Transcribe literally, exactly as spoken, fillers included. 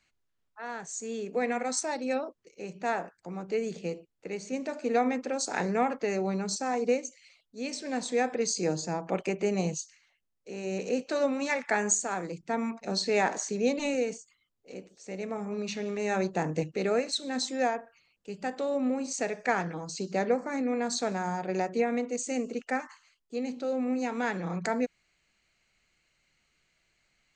Ah, sí. Bueno, Rosario está, como te dije, trescientos kilómetros al norte de Buenos Aires y es una ciudad preciosa porque tenés, eh, es todo muy alcanzable. Está, m- o sea, si bien es, eh, seremos un millón y medio de habitantes, pero es una ciudad que está todo muy cercano. Si te alojas en una zona relativamente céntrica, tienes todo muy a mano. En cambio,